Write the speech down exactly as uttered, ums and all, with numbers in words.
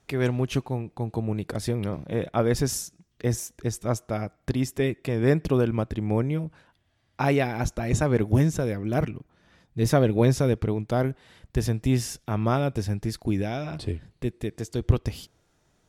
que ver mucho con, con comunicación, ¿no? Eh, a veces es, es hasta triste que dentro del matrimonio haya hasta esa vergüenza de hablarlo, de esa vergüenza de preguntar, ¿te sentís amada? ¿Te sentís cuidada? Sí. ¿Te, te, te estoy protegiendo?